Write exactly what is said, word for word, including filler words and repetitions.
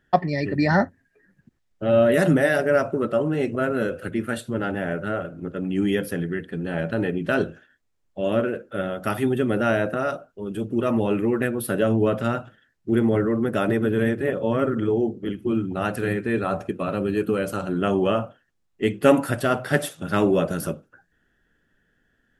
आप नहीं आई कभी यहाँ? अ, यार मैं अगर आपको बताऊं, मैं एक बार थर्टी फर्स्ट मनाने आया था, मतलब न्यू ईयर सेलिब्रेट करने आया था नैनीताल। और अ, काफी मुझे मजा आया था। और जो पूरा मॉल रोड है वो सजा हुआ था। पूरे मॉल रोड में गाने बज रहे थे और लोग बिल्कुल नाच रहे थे। रात के बारह बजे तो ऐसा हल्ला हुआ, एकदम खचाखच भरा हुआ था सब।